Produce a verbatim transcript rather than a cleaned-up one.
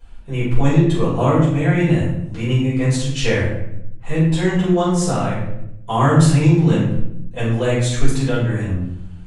And he pointed to a large marionette leaning against a chair, head turned to one side, arms hanging limp, and legs twisted under him.